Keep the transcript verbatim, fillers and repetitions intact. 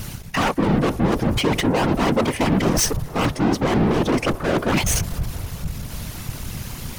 Outnumbered more than two to one by the defenders, Spartans won made little progress.